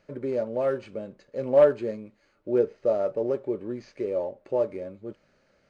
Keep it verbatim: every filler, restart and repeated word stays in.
to be enlargement, enlarging with uh, the Liquid Rescale plugin, which